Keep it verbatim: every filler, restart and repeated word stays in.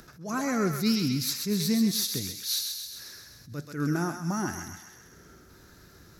Why are these his instincts? But they're not mine.